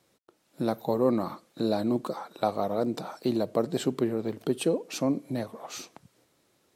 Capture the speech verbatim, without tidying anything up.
La corona, la nuca, la garganta y la parte superior del pecho son negros.